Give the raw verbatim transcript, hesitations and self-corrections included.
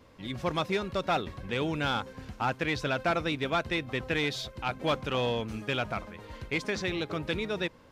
Información total de una a tres de la tarde y debate de tres a cuatro de la tarde. Este es el contenido de...